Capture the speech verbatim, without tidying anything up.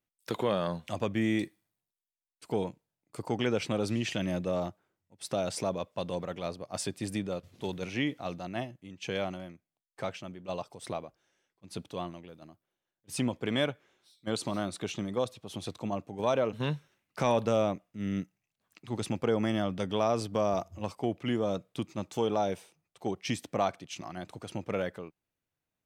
Tako je, ja. A pa bi, tako, kako gledaš na razmišljanje, da obstaja slaba pa dobra glasba? A se ti zdi, da to drži ali da ne? In če ja, ne vem, kakšna bi bila lahko slaba, konceptualno gledano. Recimo primer, imeli smo, ne vem, s kakšnimi gosti, pa smo se tako malo pogovarjali, uh-huh. kao da, m, tukaj smo prej omenjali, da glasba lahko vpliva tudi na tvoj life tako čist praktično, ne, tako kot smo prej rekli.